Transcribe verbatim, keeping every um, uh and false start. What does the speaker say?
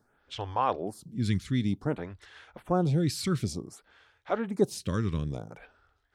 models using three D printing of planetary surfaces. How did you get started on that?